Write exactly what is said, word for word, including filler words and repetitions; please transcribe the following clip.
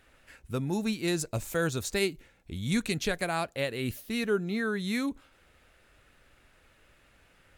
The movie is Affairs of State. You can check it out at a theater near you.